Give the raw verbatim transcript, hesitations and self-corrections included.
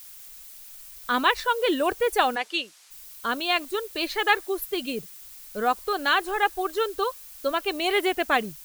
আমার সঙ্গে লড়তে চাও নাকি? আমি একজন পেশাদার কুস্তিগীর! রক্ত না ঝরা পর্যন্ত তোমাকে মেরে যেতে পারি।